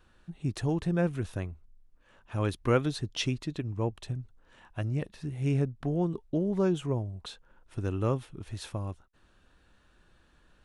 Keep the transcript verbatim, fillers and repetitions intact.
He told him everything, how his brothers had cheated and robbed him, and yet he had borne all those wrongs for the love of his father.